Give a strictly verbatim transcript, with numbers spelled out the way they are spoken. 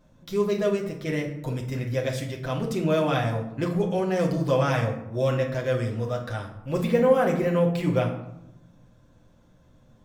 Kiuthaitha witikire kumitiniria gacunji ka muting'oe wayo niguo onayo thutha wayo wonekage wi muthaka. Muthigano waregire no kiuga